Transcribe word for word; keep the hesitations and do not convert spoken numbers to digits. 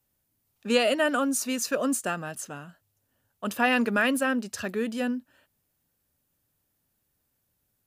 Wir erinnern uns, wie es für uns damals war und feiern gemeinsam die Tragödien